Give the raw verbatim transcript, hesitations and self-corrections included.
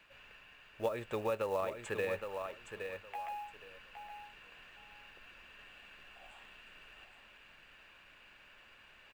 What is the weather like what is today? The weather like today?